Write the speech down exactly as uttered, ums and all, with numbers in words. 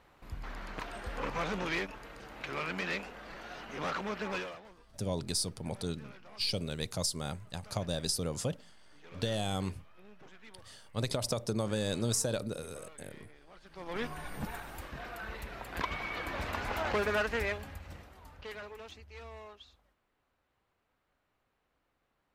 Me parece muy bien que lo eliminen, y más como tengo yo la voz. Til valget så på en måte skjønner vi hva som er, ja, hva det er vi står overfor. Det, men det er klart at når vi, når vi ser... Pues me parece bien que en algunos sitios